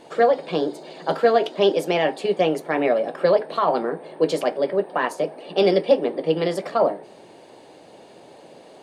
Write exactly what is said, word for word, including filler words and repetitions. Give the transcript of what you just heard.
Acrylic paint. Acrylic paint is made out of two things primarily. Acrylic polymer, which is like liquid plastic, and then the pigment. The pigment is a color.